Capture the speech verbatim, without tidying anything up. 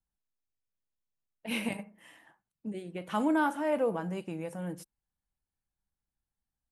근데 이게 다문화 사회로 만들기 위해서는